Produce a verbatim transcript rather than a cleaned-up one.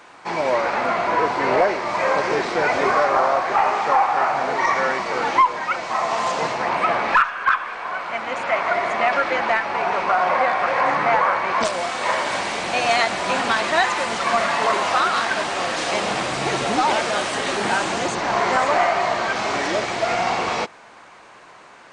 More, if you wait, but they said you're better off if you start taking it the very first day. In this state, it's never been that big of a difference, never before. And, and my husband is born in forty-five, and his daughter was sixty-five, and this time